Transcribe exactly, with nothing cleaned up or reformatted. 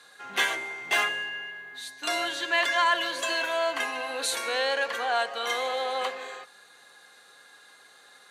Στους μεγάλους δρόμους περπατώ.